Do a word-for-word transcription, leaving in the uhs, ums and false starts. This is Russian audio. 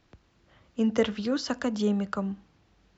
интервью с академиком